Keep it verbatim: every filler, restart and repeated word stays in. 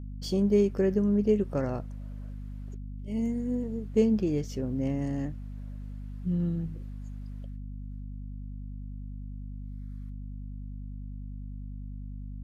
写真でいくらでも見れるから、ね、便利ですよね。うん。